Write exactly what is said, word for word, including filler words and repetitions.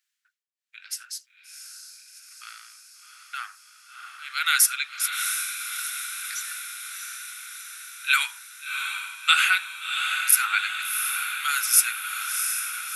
بالأساس. نعم. يبقى أنا أسألك لو أحد زعلك ماذا سيكون؟